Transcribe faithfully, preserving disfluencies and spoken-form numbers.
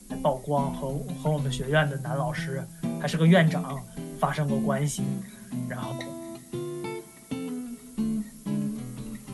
来曝光，和和我们学院的男老师还是个院长发生过关系，然后